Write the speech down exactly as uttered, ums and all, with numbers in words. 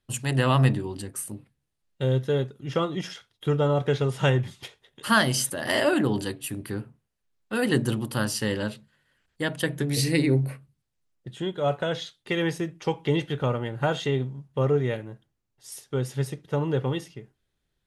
konuşmaya devam ediyor olacaksın. Evet, evet. Şu an üç türden arkadaşa sahibim. Ha işte e, öyle olacak çünkü. Öyledir bu tarz şeyler. Yapacak da bir şey yok. E, Çünkü arkadaş kelimesi çok geniş bir kavram yani. Her şeye varır yani. S- Böyle spesifik bir tanım da yapamayız ki.